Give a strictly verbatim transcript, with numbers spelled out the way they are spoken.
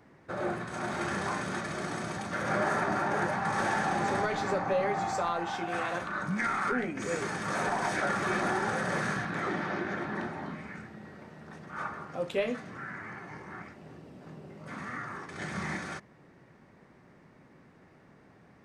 Wrenches up there, as you saw, I was shooting at him. Ooh, wait. Okay.